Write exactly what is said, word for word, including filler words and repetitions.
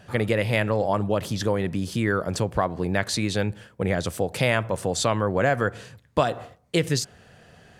going to get a handle on what he's going to be here until probably next season when he has a full camp, a full summer, whatever. But if this